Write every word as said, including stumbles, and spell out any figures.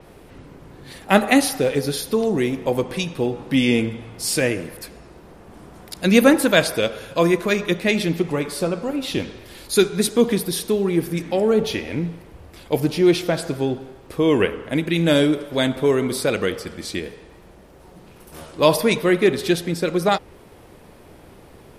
And Esther is a story of a people being saved. And the events of Esther are the occasion for great celebration. So this book is the story of the origin of the Jewish festival Purim. Anybody know when Purim was celebrated this year? Last week, very good. It's just been celebrated. Was that